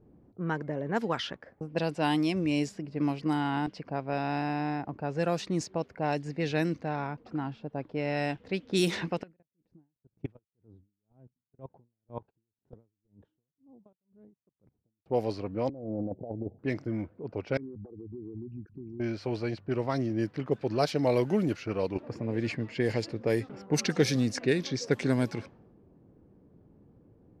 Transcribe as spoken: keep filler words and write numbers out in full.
Magdalena Właszek. Zdradzanie miejsc, gdzie można ciekawe okazy roślin spotkać, zwierzęta, czy nasze takie triki fotograficzne. Festiwal się rozwija, z roku na rok jest coraz większy. No uważam, że jest super. Słowo zrobione, naprawdę w pięknym otoczeniu, bardzo dużo ludzi, którzy są zainspirowani nie tylko Podlasiem, ale ogólnie przyrodą. Postanowiliśmy przyjechać tutaj z Puszczy Kozienieckiej, czyli sto kilometrów